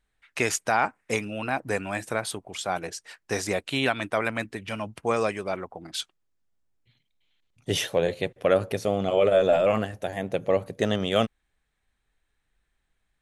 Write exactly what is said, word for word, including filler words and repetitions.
que está en una de nuestras sucursales. Desde aquí, lamentablemente, yo no puedo ayudarlo con eso. Híjole, que por eso es que son una bola de ladrones esta gente, por eso es que tienen millones.